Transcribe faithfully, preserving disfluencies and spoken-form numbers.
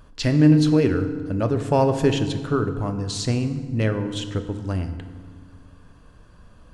Ten minutes later, another fall of fishes occurred upon this same narrow strip of land.